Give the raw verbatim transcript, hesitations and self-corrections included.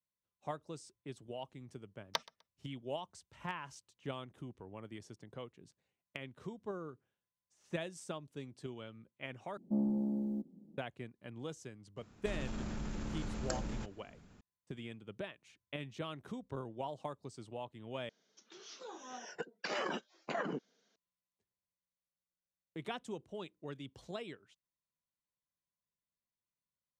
Harkless is walking to the bench. He walks past John Cooper, one of the assistant coaches, and Cooper says something to him, and Harkless second and listens, but then keeps walking away to the end of the bench. And John Cooper, while Harkless is walking away, it got to a point where the players